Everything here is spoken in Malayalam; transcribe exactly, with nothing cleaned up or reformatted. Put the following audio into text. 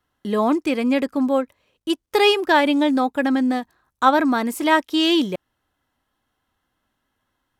ലോൺ തിരഞ്ഞെടുക്കുമ്പോൾ ഇത്രയും കാര്യങ്ങൾ നോക്കണമെന്ന് അവർ മനസിലാക്കിയേയില്ല.